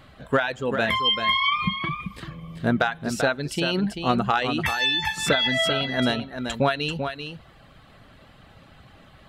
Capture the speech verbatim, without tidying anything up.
gradual bang, then back to then seventeen, back to seventeen on the high E, seventeen, and then twenty, twenty,